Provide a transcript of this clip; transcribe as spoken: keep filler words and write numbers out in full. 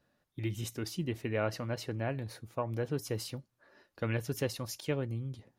Il existe aussi des fédérations nationales sous forme d'associations, comme l'association Ski Running.